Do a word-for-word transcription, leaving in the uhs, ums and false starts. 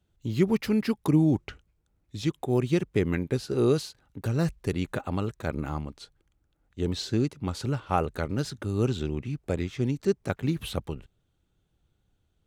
یہ وٕچھن چھ کروٹھ ز کورئیر پیمنٹس ٲس غلط طریقہٕ عمل کرنہٕ آمٕژ، ییٚمہ سۭتۍ مسلہٕ حل کرنس غیر ضروری پریشانی تہٕ تکلیف سپُد۔